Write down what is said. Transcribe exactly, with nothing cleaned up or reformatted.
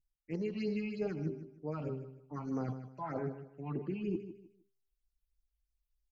Any revision work on my part would be